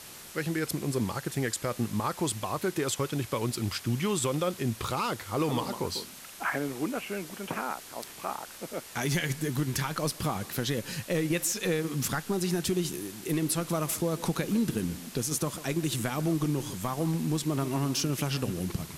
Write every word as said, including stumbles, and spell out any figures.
Sprechen wir jetzt mit unserem Marketing-Experten Markus Bartelt. Der ist heute nicht bei uns im Studio, sondern in Prag. Hallo, Hallo Markus. Markus. Einen wunderschönen guten Tag aus Prag. Ah, ja, guten Tag aus Prag, verstehe. Äh, jetzt äh, fragt man sich natürlich, in dem Zeug war doch vorher Kokain drin. Das ist doch eigentlich Werbung genug. Warum muss man dann auch noch eine schöne Flasche drumherum packen?